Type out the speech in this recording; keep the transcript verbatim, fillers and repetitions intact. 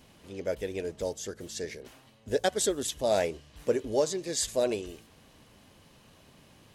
thinking about getting an adult circumcision. The episode was fine, but it wasn't as funny